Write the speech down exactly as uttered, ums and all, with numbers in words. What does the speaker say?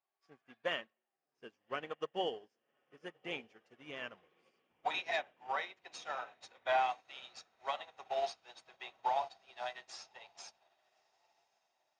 since the event says running of the bulls is a danger to the animals. We have grave concerns about these running of the bulls events that are being brought to the United States.